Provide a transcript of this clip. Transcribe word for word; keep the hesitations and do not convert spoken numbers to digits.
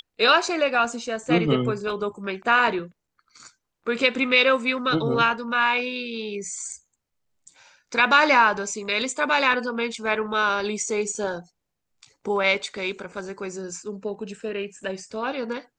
Eu achei legal assistir a série e Uhum, depois ver o documentário, porque primeiro eu vi uma- um uhum, lado mais trabalhado, assim, né? Eles trabalharam também, tiveram uma licença poética aí pra fazer coisas um pouco diferentes da história, né?